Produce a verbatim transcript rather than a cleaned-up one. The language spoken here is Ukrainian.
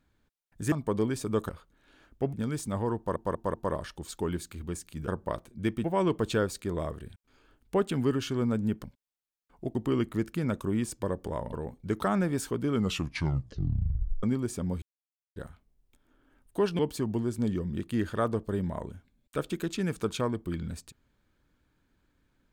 Зібран подалися до Крах. Побнялись на гору Пар-Пар-Парашку в Сколівських Бескідах Карпат, де підпували Почаївські лаврі. Потім вирушили на Дніпро. Укупили квитки на круїз з пароплавом. Де в Каневі сходили на Шевченку. Зупинилися могилля. В кожного хлопців були знайомі, які їх радо приймали. Та втікачі не втрачали пильності.